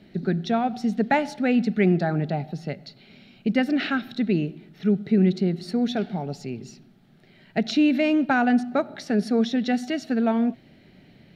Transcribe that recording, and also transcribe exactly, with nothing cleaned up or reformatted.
to good jobs is the best way to bring down a deficit. It doesn't have to be through punitive social policies. Achieving balanced books and social justice for the long